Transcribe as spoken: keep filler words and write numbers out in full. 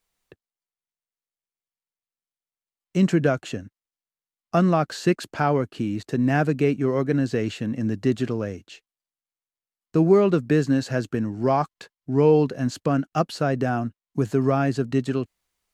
Introduction. Unlock six power keys to navigate your organization in the digital age. The world of business has been rocked, rolled, and spun upside down with the rise of digital